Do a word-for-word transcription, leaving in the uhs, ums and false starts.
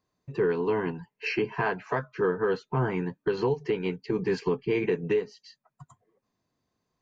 Later learned she had fractured her spine, resulting in two dislocated discs.